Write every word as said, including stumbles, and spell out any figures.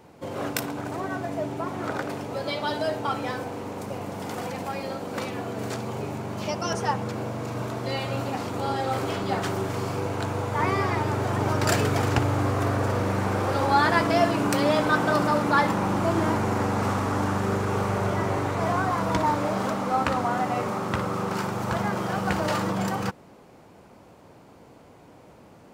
Yo tengo algo de Fabián. ¿Qué cosa? De niña, lo de los ninjas. Ah, los bolitas. Lo voy a dar a Kevin, que es más que lo sabe usar.